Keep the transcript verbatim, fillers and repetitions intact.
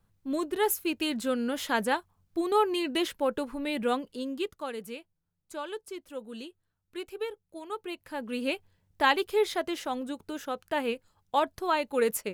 মুদ্রাস্ফীতির জন্য সাজা পুনর্নির্দেশ পটভূমির রং ইঙ্গিত করে যে, চলচ্চিত্রগুলি পৃথিবীর কোনও প্রেক্ষাগৃহে তারিখের সাথে সংযুক্ত সপ্তাহে অর্থ আয় করেছে।